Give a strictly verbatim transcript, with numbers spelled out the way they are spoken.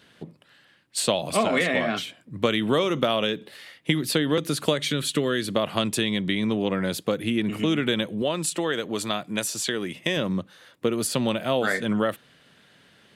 saw Sasquatch, oh, yeah, yeah. but he wrote about it. He so he wrote this collection of stories about hunting and being in the wilderness, but he included mm-hmm. in it one story that was not necessarily him, but it was someone else right. in reference